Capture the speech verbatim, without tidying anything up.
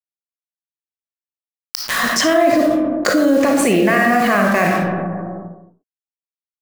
ใช่คือคือทั้งสีหน้าท่าทางการ